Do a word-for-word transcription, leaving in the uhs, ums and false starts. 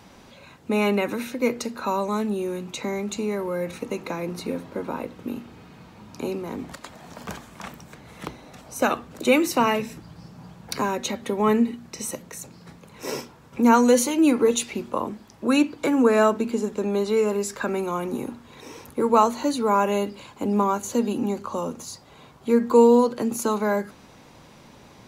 May I never forget to call on you and turn to your word for the guidance you have provided me. Amen. So, James five, uh, chapter one to six. Now listen, you rich people. Weep and wail because of the misery that is coming on you. Your wealth has rotted, and moths have eaten your clothes. Your gold and silver are